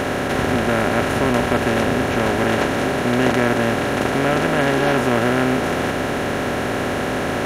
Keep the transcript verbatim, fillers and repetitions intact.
و اقصا نقاط جاغوری میگرده. مردم هیلر ظاهرا